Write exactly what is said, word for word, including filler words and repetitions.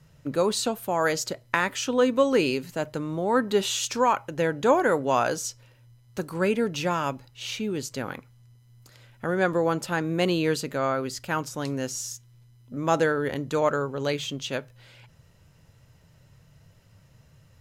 go so far as to actually believe that the more distraught their daughter was, the greater job she was doing. I remember one time many years ago, I was counseling this mother and daughter relationship.